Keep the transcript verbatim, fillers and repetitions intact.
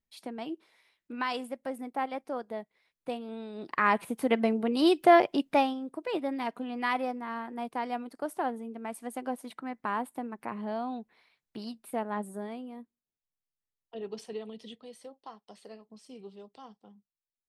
também, mas depois na Itália toda tem a arquitetura bem bonita e tem comida, né? A culinária na, na Itália é muito gostosa, ainda mais se você gosta de comer pasta, macarrão, pizza, lasanha. Olha, eu gostaria muito de conhecer o Papa. Será que eu consigo ver o Papa?